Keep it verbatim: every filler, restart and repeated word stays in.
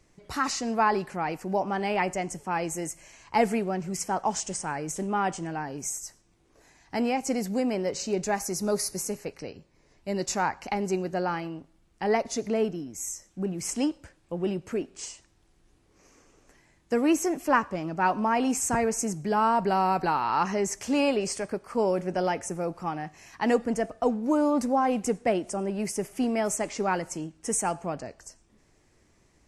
passion rally cry for what Manet identifies as everyone who's felt ostracised and marginalised. And yet it is women that she addresses most specifically in the track, ending with the line, "Electric ladies, will you sleep or will you preach?" The recent flapping about Miley Cyrus's blah, blah, blah has clearly struck a chord with the likes of O'Connor and opened up a worldwide debate on the use of female sexuality to sell product.